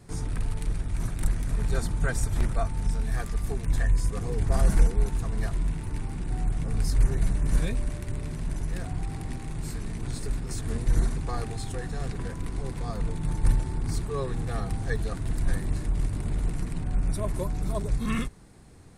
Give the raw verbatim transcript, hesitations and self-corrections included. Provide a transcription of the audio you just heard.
You just pressed a few buttons and it had the full text, the whole Bible all coming up on the screen. Really? Yeah. So you just look at the screen and read the Bible straight out of it. The whole Bible. Scrolling down, page after page. That's what I've got. That's what I've got.